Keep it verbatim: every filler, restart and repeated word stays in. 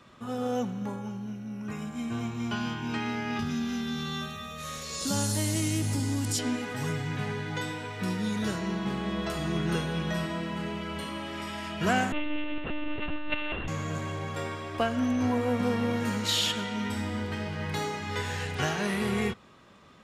梦里来不及问你冷不冷，来伴我一生。